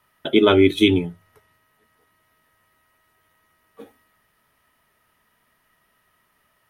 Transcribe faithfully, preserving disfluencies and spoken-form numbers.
i la Virgínia.